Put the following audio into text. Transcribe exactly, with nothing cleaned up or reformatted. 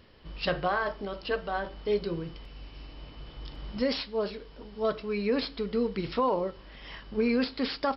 Shabbat, not Shabbat, they do it. This was what we used to do before. We used to stuff